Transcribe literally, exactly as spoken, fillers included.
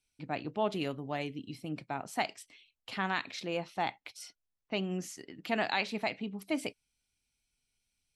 about your body or the way that you think about sex can actually affect things, can actually affect people physically.